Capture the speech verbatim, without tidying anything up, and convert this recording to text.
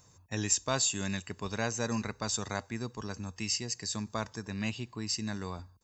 el espacio en el que podrás dar un repaso rápido por las noticias que son parte de México y Sinaloa.